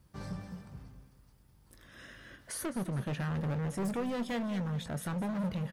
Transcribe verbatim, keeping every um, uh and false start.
صداتون بخیر شنوندگان عزیز، رویا کریمی من هستم با مهمترین